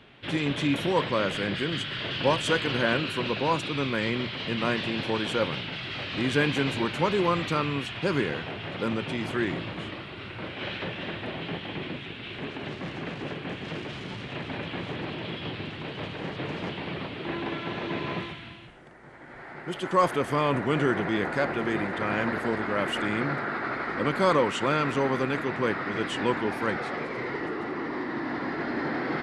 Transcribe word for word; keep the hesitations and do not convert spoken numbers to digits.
T four class engines bought second-hand from the Boston and Maine in nineteen forty-seven. These engines were twenty-one tons heavier than the T threes. Mister Crofter found winter to be a captivating time to photograph steam. The Mikado slams over the nickel plate with its local freight.